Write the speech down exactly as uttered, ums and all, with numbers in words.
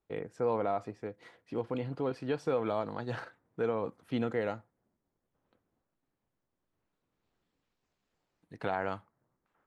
eh, se doblaba así. Se, si vos ponías en tu bolsillo, se doblaba nomás ya, de lo fino que era. Claro.